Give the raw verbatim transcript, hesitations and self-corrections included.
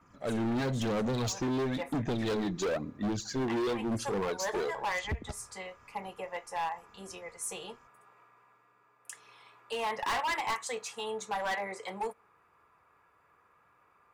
Allunyatge de l'estil italianitzant i escriuria alguns treballs teòrics. Just to kind of give it uh, easier to see. And I want to actually change my letters and move